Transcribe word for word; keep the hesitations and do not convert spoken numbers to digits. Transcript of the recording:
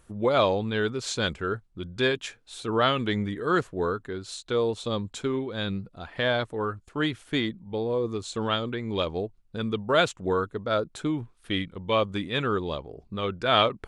well near the center. The ditch surrounding the earthwork is still some two and a half or three feet below the surrounding level, and the breastwork about two feet above the inner level. No doubt